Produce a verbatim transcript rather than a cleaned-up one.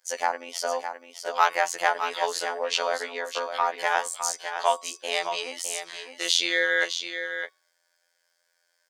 Academy. So, Academy. So the Podcast Academy hosts an award show every year for podcasts called the Ambies. This year, this year,